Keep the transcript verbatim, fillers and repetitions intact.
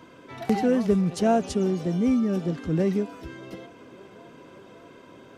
Eso desde muchachos, desde niños, del colegio.